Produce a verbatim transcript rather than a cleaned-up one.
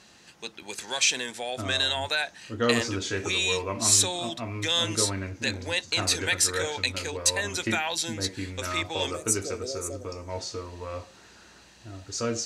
with with Russian involvement um, and all that. Regardless and of the shape we of the world, I'm, I'm, sold I'm, I'm, guns I'm going in, that in went into Mexico and killed well. tens of thousands of people. All the physics episodes, but I'm also uh, uh, besides